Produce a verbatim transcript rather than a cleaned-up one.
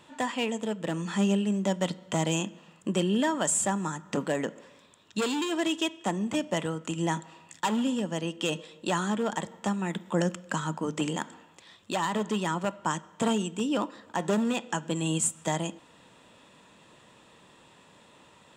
ಅಂತ ಹೇಳಿದ್ರೆ ಬ್ರಹ್ಮ ಎಲ್ಲಿಂದ ಬರ್ತಾರೆ? ಇದೆಲ್ಲ ಹೊಸ ಮಾತುಗಳು. ಎಲ್ಲಿಯವರೆಗೆ ತಂದೆ ಬರೋದಿಲ್ಲ ಅಲ್ಲಿಯವರೆಗೆ ಯಾರು ಅರ್ಥ ಮಾಡ್ಕೊಳ್ಳೋದಕ್ಕಾಗೋದಿಲ್ಲ. ಯಾರದು ಯಾವ ಪಾತ್ರ ಇದೆಯೋ ಅದನ್ನೇ ಅಭಿನಯಿಸ್ತಾರೆ.